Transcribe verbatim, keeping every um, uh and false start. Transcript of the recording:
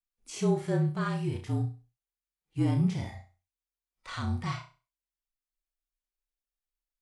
秋分八月中，元稹，唐代。